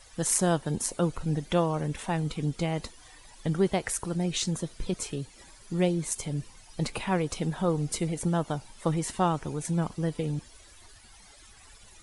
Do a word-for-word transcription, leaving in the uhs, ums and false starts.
The servants opened the door and found him dead, and with exclamations of pity raised him and carried him home to his mother, for his father was not living.